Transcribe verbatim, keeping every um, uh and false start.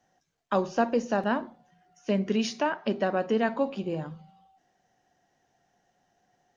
Auzapeza da, zentrista eta Baterako kidea.